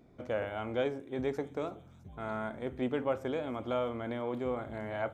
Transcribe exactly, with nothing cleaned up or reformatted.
क्या है and guys ये देख सकते हो ये प्रीपेड पार्सल है, मतलब मैंने वो जो ऐप